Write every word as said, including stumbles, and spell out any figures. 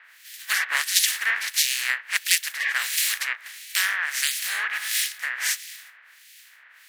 Os votos de um grande dia, repleto de saúde, paz, amor e muita